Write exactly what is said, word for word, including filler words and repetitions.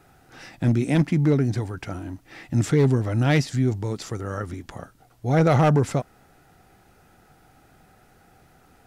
and be empty buildings over time in favor of a nice view of boats for their R V park. Why the harbor fell